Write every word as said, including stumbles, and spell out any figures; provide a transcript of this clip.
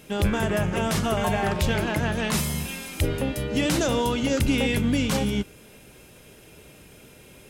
No matter how hard I try, you know you give me